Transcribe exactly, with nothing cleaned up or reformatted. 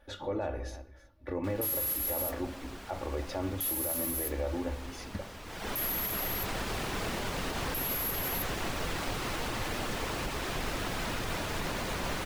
Escolares, Romero practicaba rugby, aprovechando su gran envergadura física.